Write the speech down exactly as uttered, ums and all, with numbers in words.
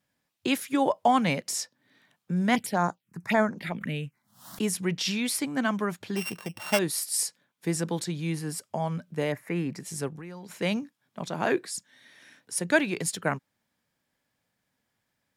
If you're on it, Meta, the parent company, is reducing the number of political posts visible to users on their feed. This is a real thing, not a hoax. So go to your Instagram.